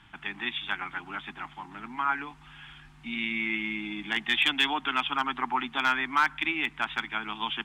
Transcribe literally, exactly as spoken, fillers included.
la tendencia es a que el regular se transforme en malo, y la intención de voto en la zona metropolitana de Macri está cerca de los doce